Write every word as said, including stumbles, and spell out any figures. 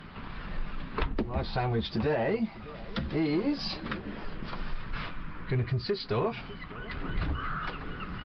My sandwich today is going to consist of